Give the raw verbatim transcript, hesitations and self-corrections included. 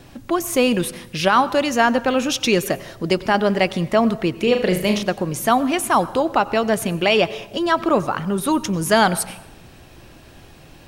Poceiros, já autorizada pela Justiça. O deputado André Quintão, do P T, presidente da comissão, ressaltou o papel da Assembleia em aprovar, nos últimos anos,